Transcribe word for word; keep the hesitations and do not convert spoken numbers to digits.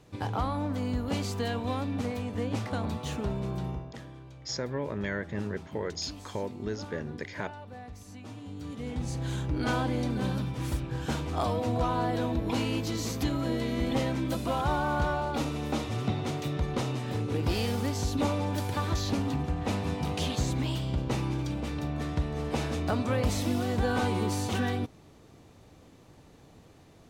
Several American reports called Lisbon the capital. Not enough. Oh, why don't we just do it in the bar? Reveal this mold of passion. Kiss me. Embrace me with all your strength.